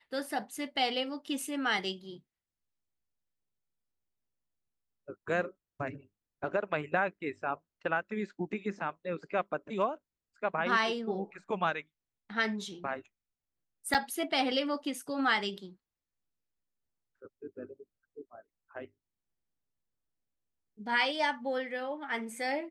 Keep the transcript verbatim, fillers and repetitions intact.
तो सबसे पहले वो किसे मारेगी? अगर महि, अगर महिला के सामने चलाती हुई स्कूटी के सामने उसका पति और उसका भाई हो भाई तो हो। वो किसको मारेगी? हाँ जी। भाई। सबसे पहले वो किसको मारेगी? सबसे पहले वो किसको मारेगी? भाई। भाई आप बोल रहे हो आंसर?